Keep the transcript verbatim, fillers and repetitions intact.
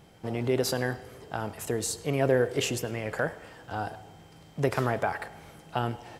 The new data center, um, if there's any other issues that may occur, uh, they come right back. Um,